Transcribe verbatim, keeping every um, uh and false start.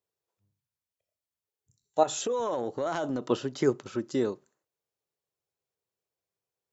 Пошел, ладно, пошутил, пошутил.